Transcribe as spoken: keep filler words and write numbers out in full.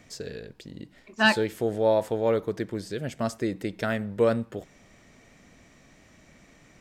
C'est, puis c'est ça, il faut voir, faut voir le côté positif. Mais je pense que t'es, t'es quand même bonne pour